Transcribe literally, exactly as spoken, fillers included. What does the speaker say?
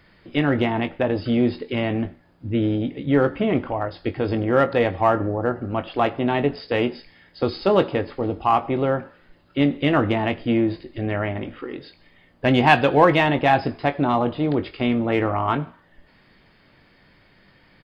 inorganic that is used in the European cars, because in Europe they have hard water, much like the United States. So silicates were the popular in inorganic used in their antifreeze. Then you have the organic acid technology, which came later on.